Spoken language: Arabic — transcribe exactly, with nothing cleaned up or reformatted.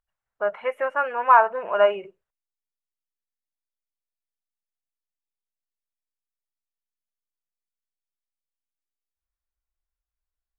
فتحسي مثلا ان هم عددهم قليل.